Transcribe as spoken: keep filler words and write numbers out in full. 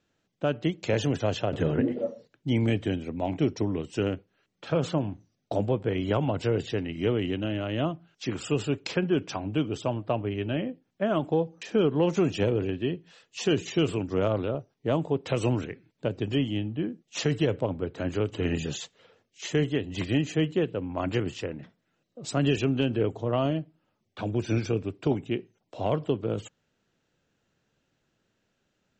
但第开始啥下掉了，里面就是忙着做了这特上广播被亚马这些呢，因为也那样样，这个说是看到长度个上面当不也呢？哎呀个去老中结尾的，去去送主要了，然后特种人，但对这印度缺件帮被谈说等于就是缺件，一个人缺件的满这个钱呢，三节什么的可能谈不成说的投机，跑都不要。